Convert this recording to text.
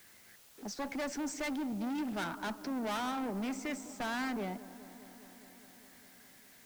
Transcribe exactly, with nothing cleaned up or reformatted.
A sua criação segue viva, atual, necessária.